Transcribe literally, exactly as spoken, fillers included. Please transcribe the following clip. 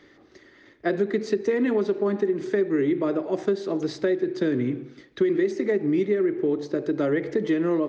Advocate Setene was appointed in February by the Office of the State Attorney to investigate media reports that the Director General of